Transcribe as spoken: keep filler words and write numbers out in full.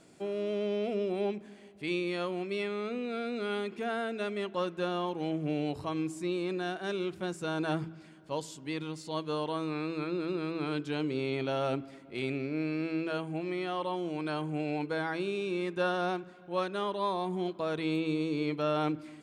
في يوم كان مقداره خمسين ألف سنة فاصبر صبرا جميلا إنهم يرونه بعيدا ونراه قريبا